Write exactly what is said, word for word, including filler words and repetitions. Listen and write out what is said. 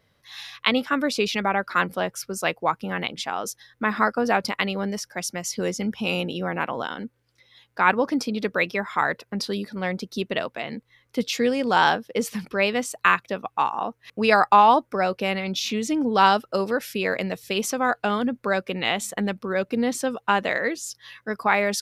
Any conversation about our conflicts was like walking on eggshells. My heart goes out to anyone this Christmas who is in pain. You are not alone. God will continue to break your heart until you can learn to keep it open. To truly love is the bravest act of all. We are all broken, and choosing love over fear in the face of our own brokenness and the brokenness of others requires